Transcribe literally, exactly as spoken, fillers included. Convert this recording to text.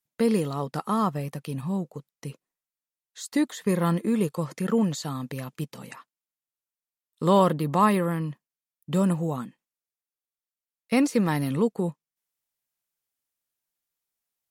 Pelilauta aaveitakin houkutti. Styxvirran yli kohti runsaampia pitoja. Lordi Byron, Don Juan. Ensimmäinen luku.